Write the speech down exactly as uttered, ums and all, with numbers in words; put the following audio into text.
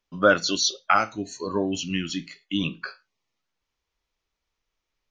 versus. Acuff Rose Music incorporated